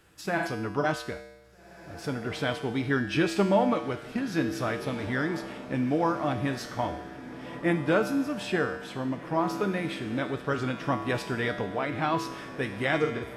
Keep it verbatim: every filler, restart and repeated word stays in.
Stats of Nebraska. Uh, Senator Sasse will be here in just a moment with his insights on the hearings and more on his column. And dozens of sheriffs from across the nation met with President Trump yesterday at the White House. They gathered at